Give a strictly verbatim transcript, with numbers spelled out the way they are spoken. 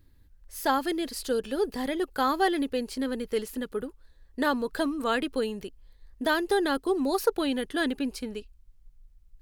Souvenir స్టోర్లో ధరలు కావాలని పెంచినవని తెలిసినప్పుడు నా ముఖం వాడిపోయింది, దాంతో నాకు మోసపోయినట్లు అనిపించింది.